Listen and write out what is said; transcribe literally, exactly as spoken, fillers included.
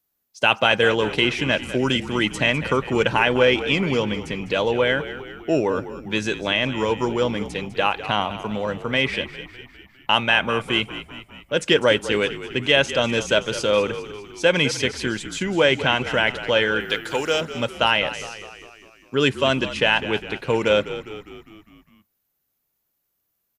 Stop by their location at forty-three ten Kirkwood Highway in Wilmington, Delaware, or visit land rover wilmington dot com for more information. I'm Matt Murphy. Let's get right to it. The guest on this episode, seventy-sixers two-way contract player Dakota Mathias. Really fun to chat with Dakota.